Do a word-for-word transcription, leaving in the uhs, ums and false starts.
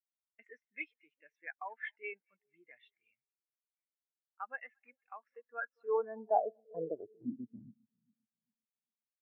Es ist wichtig, dass wir aufstehen und widerstehen. Aber es gibt auch Situationen, da ist anderes angesagt.